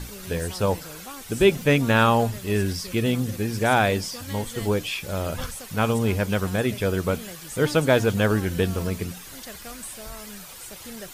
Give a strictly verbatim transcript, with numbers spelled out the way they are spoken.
there. So the big thing now is getting these guys, most of which uh, not only have never met each other, but there are some guys that have never even been to Lincoln